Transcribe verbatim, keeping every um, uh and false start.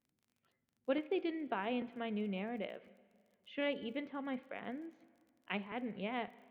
What if they didn't buy into my new narrative? Should I even tell my friends? I hadn't yet.